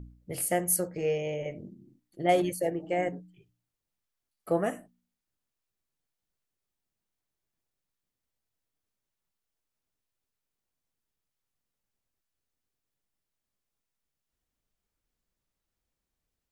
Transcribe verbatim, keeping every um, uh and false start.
nel senso che lei e i suoi amichetti, come?